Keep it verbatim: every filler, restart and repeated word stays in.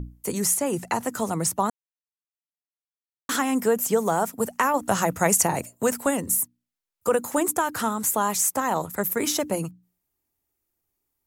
that use safe, ethical, and responsible high-end goods you'll love without the high price tag with Quince. Go to quince.com slash style for free shipping